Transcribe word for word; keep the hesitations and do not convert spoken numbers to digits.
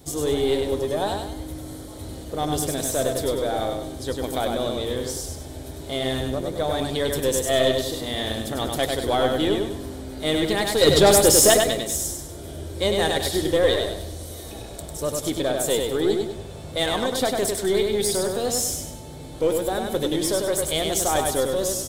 Easily we'll do that, but I'm just going to set it to about zero point five millimeters. And let me go in here to this edge and turn on textured wire view. And we can actually adjust the segments in that extruded area. So let's keep it at, say, three. And I'm going to check this create new surface, both of them, for the new surface and the side surface.